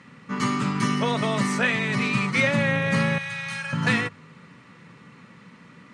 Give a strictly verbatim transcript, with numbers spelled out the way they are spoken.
Todo se divierte.